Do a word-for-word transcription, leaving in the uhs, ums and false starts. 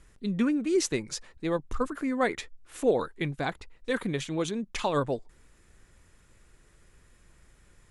In doing these things, they were perfectly right, for, in fact, their condition was intolerable.